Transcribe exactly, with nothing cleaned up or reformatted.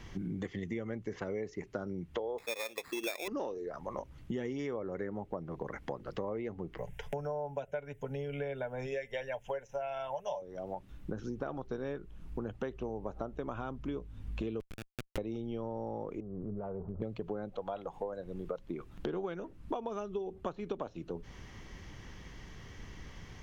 definitivamente saber si están todos cerrando fila o no, digamos, ¿no? Y ahí evaluaremos cuando corresponda. Todavía es muy pronto. Uno va a estar disponible en la medida que haya fuerza o no, digamos. Necesitamos tener un espectro bastante más amplio que lo cariño y la decisión que puedan tomar los jóvenes de mi partido. Pero bueno, vamos dando pasito a pasito.